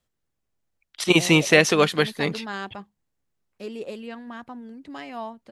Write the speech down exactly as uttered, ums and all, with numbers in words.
Sim, sim, É, C S eu gosto dentro do bastante. mapa. Ele, ele é um mapa muito maior.